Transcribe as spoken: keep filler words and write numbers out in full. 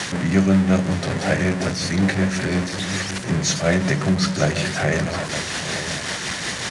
Studierende unterteilt das Sinklefeld in zwei deckungsgleiche Teile.